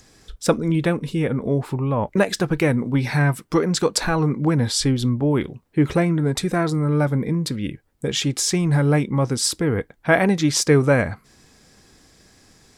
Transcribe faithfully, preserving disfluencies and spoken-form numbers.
something you don't hear an awful lot. Next up again, we have Britain's Got Talent winner Susan Boyle, who claimed in a two thousand eleven interview that she'd seen her late mother's spirit. Her energy's still there.